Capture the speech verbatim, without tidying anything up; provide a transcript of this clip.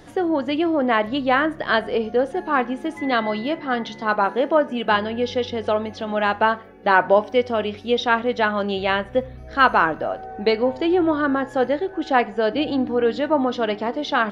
حوزه هنری یزد از احداث پردیس سینمایی پنج طبقه با زیربنای شش هزار متر مربع در بافت تاریخی شهر جهانی یزد خبر داد. به گفته محمد صادق کوچکزاده این پروژه با مشارکت شهر